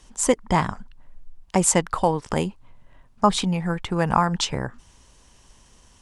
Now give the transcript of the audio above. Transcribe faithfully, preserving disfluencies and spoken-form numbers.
"Sit down," I said coldly, motioning her to an armchair.